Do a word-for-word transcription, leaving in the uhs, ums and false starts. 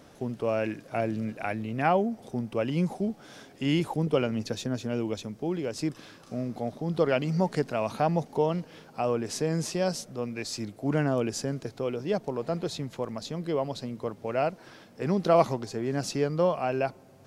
junto al, al, al INAU, junto al INJU y junto a la Administración Nacional de Educación Pública, es decir, un conjunto de organismos que trabajamos con adolescencias, donde circulan adolescentes todos los días, por lo tanto es información que vamos a incorporar en un trabajo que se viene haciendo a las